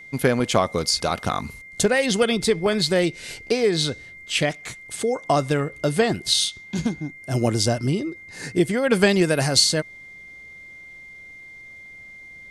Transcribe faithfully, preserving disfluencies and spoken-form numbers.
family chocolates dot com. Today's Winning Tip Wednesday is check for other events. And what does that mean? If you're at a venue that has several